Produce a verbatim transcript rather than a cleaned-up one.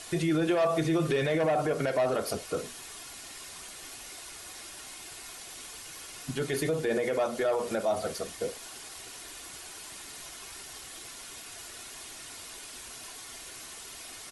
चीज है जो आप किसी को देने के बाद भी अपने पास रख सकते हो, जो किसी को देने के बाद भी आप अपने पास रख सकते हो।